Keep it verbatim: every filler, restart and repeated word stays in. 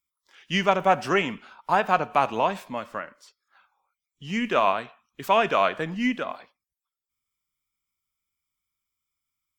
You've had a bad dream. I've had a bad life, my friends. You die. If I die, then you die.